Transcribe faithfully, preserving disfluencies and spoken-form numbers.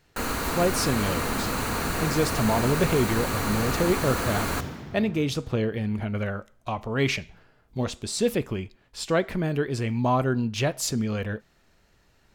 Flight simulators exist to model the behavior of military aircraft and engage the player in kind of their operation. More specifically, Strike Commander is a modern jet simulator.